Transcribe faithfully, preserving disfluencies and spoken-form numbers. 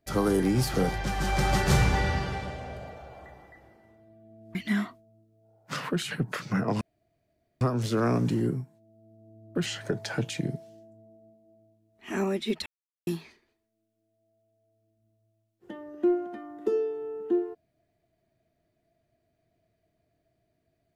Clint Eastwood. Right now. I wish I could put my arms around you. I wish I could touch you. How would you touch me?